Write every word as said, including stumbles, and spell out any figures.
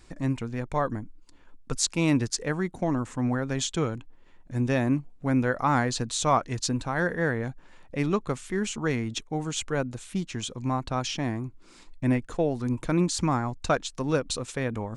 enter the apartment, but scanned its every corner from where they stood, and then, when their eyes had sought its entire area, a look of fierce rage overspread the features of Ma Ta Shang, and a cold and cunning smile touched the lips of Feodor.